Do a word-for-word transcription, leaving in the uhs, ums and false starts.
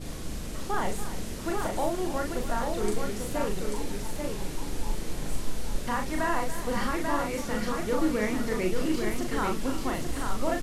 Plus, quit to only work with factories that are safe. Pack your bags with high-quality essentials you'll be wearing for vacations to come with Quince.